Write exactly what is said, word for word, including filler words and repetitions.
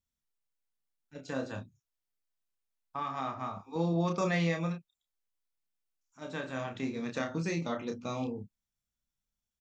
अच्छा अच्छा। हाँ हाँ हाँ, वो वो तो नहीं है मतलब। अच्छा अच्छा, हाँ ठीक है, मैं चाकू से ही काट लेता हूँ।